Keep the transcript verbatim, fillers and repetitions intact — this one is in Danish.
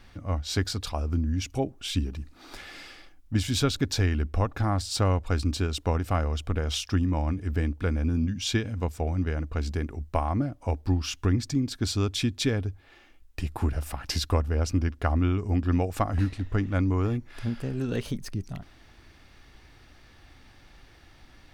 og seksogtredive nye sprog, siger de. Hvis vi så skal tale podcast, så præsenterede Spotify også på deres Stream On-event blandt andet en ny serie, hvor forhenværende præsident Obama og Bruce Springsteen skal sidde og chit-chatte. Det kunne da faktisk godt være sådan lidt gammel onkel-morfar hyggeligt på en eller anden måde, ikke? Det lyder ikke helt skidt, nej.